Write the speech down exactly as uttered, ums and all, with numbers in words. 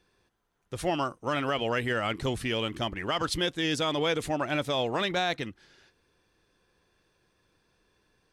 The former running rebel right here on Cofield and Company. Robert Smith is on the way, the former N F L running back, and